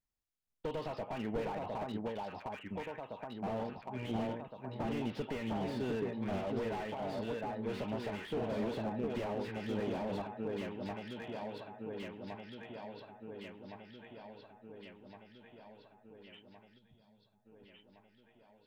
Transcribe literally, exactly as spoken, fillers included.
多多少少关于未来的话题，未来的话题，多多少少关于未来的话题。你关于你这边你是呃未来是有什么想做的，有什么目标什么之类的吗？有什么目标？有什么目标？有什么目标？有什么目标？有什么目标？有什么目标？